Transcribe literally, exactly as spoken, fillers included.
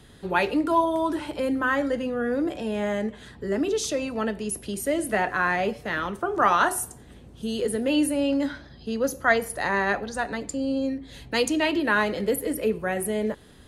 white and gold in my living room, and let me just show you one of these pieces that I found from Ross. He is amazing. He was priced at, what is that, nineteen ninety-nine, and this is a resin